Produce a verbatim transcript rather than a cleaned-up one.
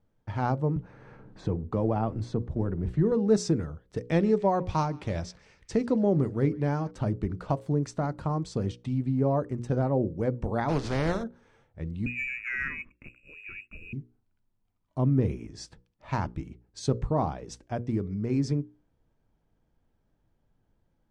have them. So go out and support them. If you're a listener to any of our podcasts, take a moment right now, type in cufflinks.com slash DVR into that old web browser, and you amazed, happy, surprised at the amazing